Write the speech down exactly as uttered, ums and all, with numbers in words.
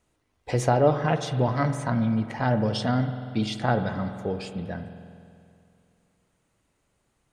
پسرا هرچی با هم صمیمی‌تر باشن بیشتر به هم فحش میدن.